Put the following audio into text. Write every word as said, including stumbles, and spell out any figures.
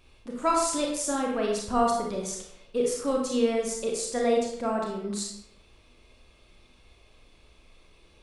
The cross slipped sideways past the disc, its courtiers, its stellated guardians.